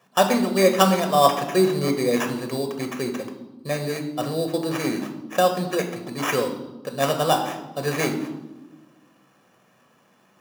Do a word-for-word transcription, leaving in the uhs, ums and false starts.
I think that we are coming at last to treat inebriation as it ought to be treated, namely as an awful disease, self-inflicted to be sure, but nevertheless a disease.